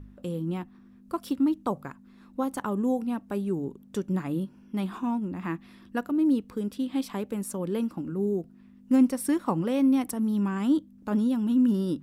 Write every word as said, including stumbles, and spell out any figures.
เองเนี่ยก็คิดไม่ตกอะว่าจะเอาลูกเนี่ยไปอยู่จุดไหนในห้องนะคะแล้วก็ไม่มีพื้นที่ให้ใช้เป็นโซนเล่นของลูกเงินจะซื้อของเล่นเนี่ยจะมีไหมตอนนี้ยังไม่มี